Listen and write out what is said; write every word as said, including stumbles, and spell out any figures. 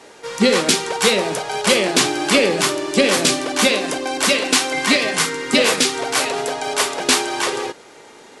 Yeah, yeah, yeah, yeah, yeah, yeah, yeah, yeah, yeah.